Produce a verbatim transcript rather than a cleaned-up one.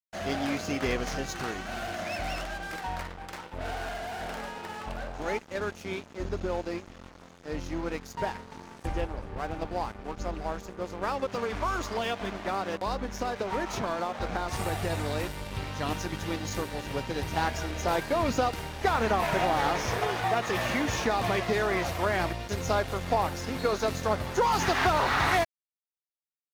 in U C Davis history. Great energy in the building, as you would expect. Generally, right on the block, works on Larson, goes around with the reverse layup and got it. Bob inside the Richard off the pass from Denverly. Johnson between the circles with it, attacks inside, goes up, got it off the glass. That's a huge shot by Darius Graham. Inside for Fox, he goes up strong, draws the foul.